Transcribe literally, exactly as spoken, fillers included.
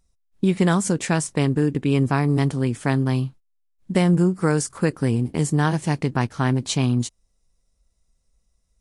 You can also trust bamboo to be environmentally friendly. Bamboo grows quickly and is not affected by climate change.